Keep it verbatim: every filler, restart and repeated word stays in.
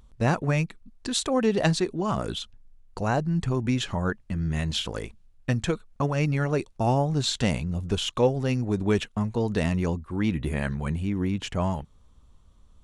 That wink, distorted as it was, gladdened Toby's heart immensely, and took away nearly all the sting of the scolding with which Uncle Daniel greeted him when he reached home.